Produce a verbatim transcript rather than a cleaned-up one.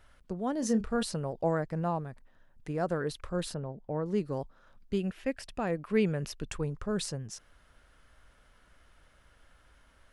The one is impersonal or economic, the other is personal or legal, being fixed by agreements between persons.